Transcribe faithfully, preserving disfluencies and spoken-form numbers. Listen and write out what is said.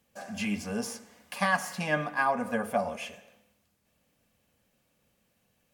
Jesus cast him out of their fellowship.